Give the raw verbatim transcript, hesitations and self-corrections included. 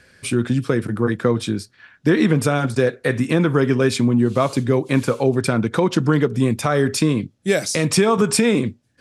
Sure, because you played for great coaches. There are even times that at the end of regulation, when you're about to go into overtime, the coach will bring up the entire team. Yes. And tell the team,